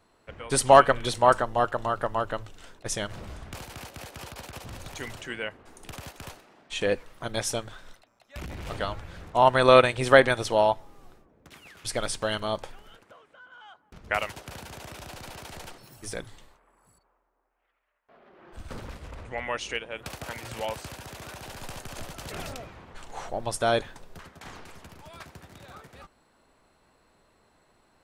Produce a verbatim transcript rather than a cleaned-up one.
Just mark him, just mark him, mark him, mark him, mark him. I see him. Two, two there. Shit, I missed him. Okay. Oh, I'm reloading. He's right behind this wall. I'm just gonna spray him up. Got him. He's dead. One more straight ahead behind these walls. Almost died.